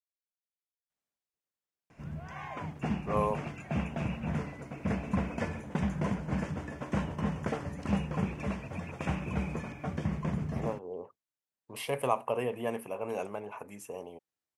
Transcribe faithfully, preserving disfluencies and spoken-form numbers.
اه. أنا مش شايف العبقرية دي يعني في الأغاني الألماني الحديثة يعني.